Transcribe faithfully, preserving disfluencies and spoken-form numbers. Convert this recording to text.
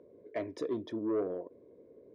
enter into war.